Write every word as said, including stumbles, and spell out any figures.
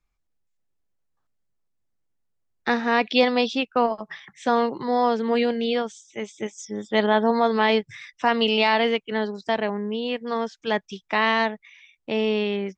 Ajá, aquí en México somos muy unidos, es, es, es verdad, somos más familiares de que nos gusta reunirnos, platicar,